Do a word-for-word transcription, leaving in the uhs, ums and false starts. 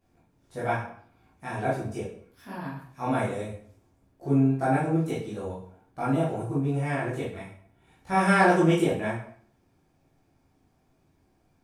ใช่ป่ะอ่าแล้วถึงเจ็บค่ะเอาใหม่เลยคุณตอนนั้นคุณวิ่งเจ็ดกิโลตอนนี้ผมให้คุณวิ่งห้าแล้วเจ็บไหมถ้าห้าแล้วคุณไม่เจ็บนะ